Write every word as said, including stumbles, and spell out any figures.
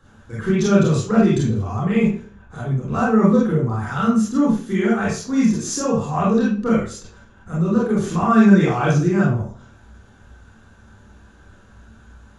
The creature just ready to devour me. Having the bladder of liquor in my hands, through fear I squeezed it so hard that it burst, and the liquor flying in the eyes of the animal.